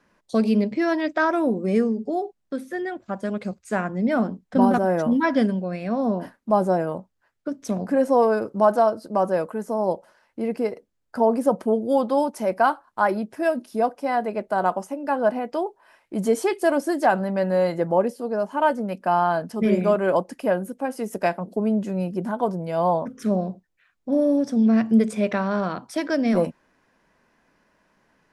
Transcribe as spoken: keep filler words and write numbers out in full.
거기 있는 표현을 따로 외우고 또 쓰는 과정을 겪지 않으면 금방 맞아요. 정말되는 거예요. 맞아요. 그렇죠? 그래서 맞아 맞아요. 그래서 이렇게 거기서 보고도 제가 아, 이 표현 기억해야 되겠다라고 생각을 해도 이제 실제로 쓰지 않으면은 이제 머릿속에서 사라지니까 저도 네, 이거를 어떻게 연습할 수 있을까 약간 고민 중이긴 하거든요. 그렇죠. 어, 정말 근데 제가 최근에 어- 네.